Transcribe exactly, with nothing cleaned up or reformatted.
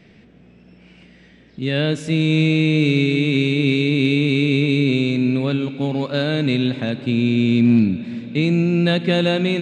ياسين والقرآن الحكيم إنك لمن